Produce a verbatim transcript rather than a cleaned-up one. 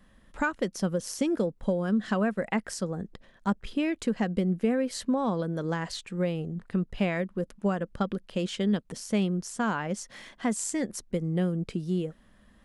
Profits of a single poem, however excellent, appear to have been very small in the last reign, compared with what a publication of the same size has since been known to yield.